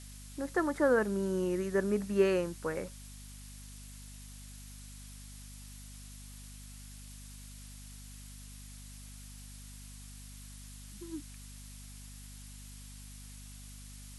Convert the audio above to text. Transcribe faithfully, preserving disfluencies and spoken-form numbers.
Me gusta mucho dormir y dormir bien, pues.